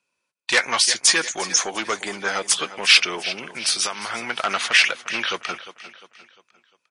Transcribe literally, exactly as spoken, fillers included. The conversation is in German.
Diagnostiziert wurden vorübergehende Herzrhythmusstörungen in Zusammenhang mit einer verschleppten Grippe.